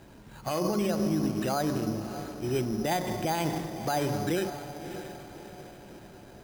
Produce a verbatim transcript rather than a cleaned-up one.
How many of you joining in that gang by break?